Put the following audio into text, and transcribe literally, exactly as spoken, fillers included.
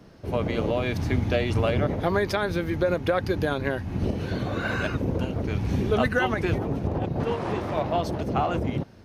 I'll be alive two days later. How many times have you been abducted down here? Abducted. Let me grab my camera. Abducted for hospitality.